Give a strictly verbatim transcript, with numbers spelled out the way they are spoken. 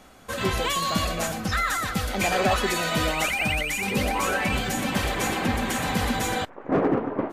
research and diamonds, and then I was also doing a lot of